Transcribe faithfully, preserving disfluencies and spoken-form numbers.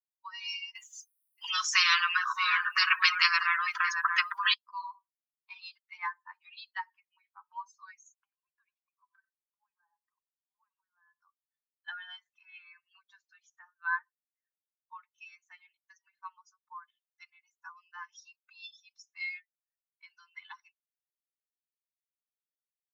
pues, no sé, a lo mejor de repente agarrar un transporte público e irte a Sayulita, que es muy famoso, es muy turístico, pero es muy barato, muy, muy barato. La verdad es que muchos turistas van porque Sayulita es muy famoso por tener esta onda hippie, hipster, en donde la gente